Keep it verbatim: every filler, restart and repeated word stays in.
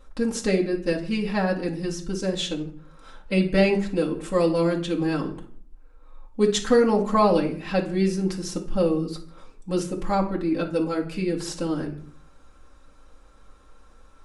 stated that he had in his possession a banknote for a large amount, which Colonel Crawley had reason to suppose was the property of the Marquis of Steyne.